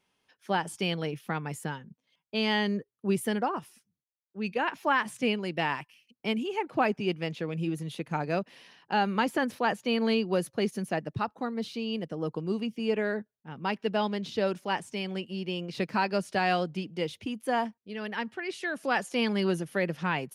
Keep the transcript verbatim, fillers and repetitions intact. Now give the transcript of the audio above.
Flat Stanley from my son. And we sent it off. We got Flat Stanley back, and he had quite the adventure when he was in Chicago. Um, my son's Flat Stanley was placed inside the popcorn machine at the local movie theater. Uh, Mike the Bellman showed Flat Stanley eating Chicago-style deep dish pizza. You know, and I'm pretty sure Flat Stanley was afraid of heights.